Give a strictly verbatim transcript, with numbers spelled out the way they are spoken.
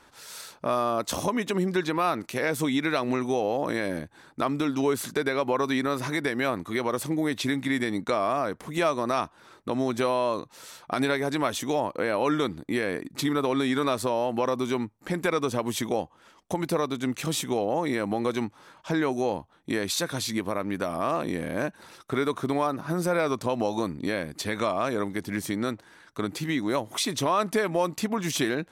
아, 처음이 좀 힘들지만 계속 이를 악물고, 예, 남들 누워있을 때 내가 뭐라도 일어나서 하게 되면 그게 바로 성공의 지름길이 되니까 포기하거나 너무 저 안일하게 하지 마시고, 예, 얼른, 예, 지금이라도 얼른 일어나서 뭐라도 좀 펜대라도 잡으시고 컴퓨터라도 좀 켜시고, 예, 뭔가 좀 하려고, 예, 시작하시기 바랍니다. 예, 그래도 그동안 한 살이라도 더 먹은, 예, 제가 여러분께 드릴 수 있는 그런 팁이고요. 혹시 저한테 뭔 팁을 주실